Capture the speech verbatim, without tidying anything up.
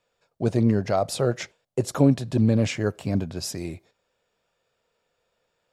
within your job search, it's going to diminish your candidacy